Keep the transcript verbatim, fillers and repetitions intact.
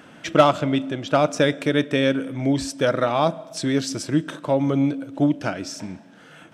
Sprache mit dem Staatssekretär muss der Rat zuerst das Rückkommen gutheißen.